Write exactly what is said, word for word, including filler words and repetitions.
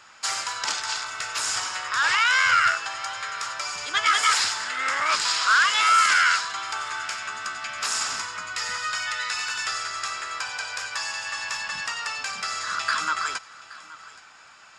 なかなか